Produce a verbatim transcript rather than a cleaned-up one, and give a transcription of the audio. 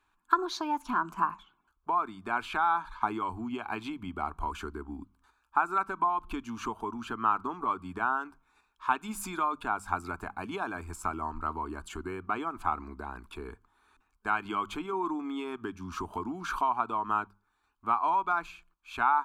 اما شاید کمتر. باری در شهر هیاهوی عجیبی برپا شده بود. حضرت باب که جوش و خروش مردم را دیدند، حدیثی را که از حضرت علی علیه السلام روایت شده بیان فرمودند که دریاچه ارومیه به جوش و خروش خواهد آمد و آبش شهر